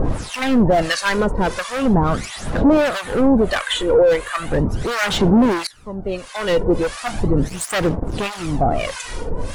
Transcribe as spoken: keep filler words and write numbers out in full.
Find then that I must have the whole amount, clear of all deduction or encumbrance, or I should lose from being honoured with your confidence instead of gaining by it.